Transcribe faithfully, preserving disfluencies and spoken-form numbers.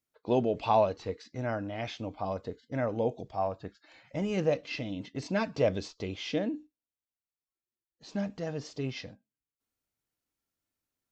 global politics, in our national politics, in our local politics, any of that change, it's not devastation. It's not devastation.